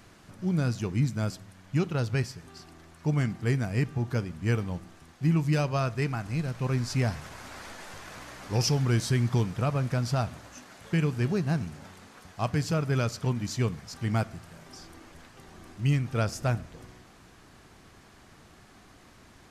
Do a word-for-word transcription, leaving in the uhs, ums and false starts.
Unas lloviznas y otras veces, como en plena época de invierno, diluviaba de manera torrencial. Los hombres se encontraban cansados, pero de buen ánimo, a pesar de las condiciones climáticas. Mientras tanto,